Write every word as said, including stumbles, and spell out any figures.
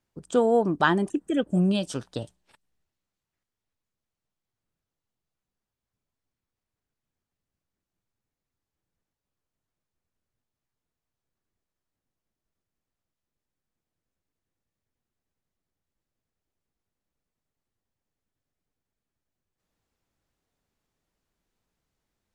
좀 많은 팁들을 공유해 줄게.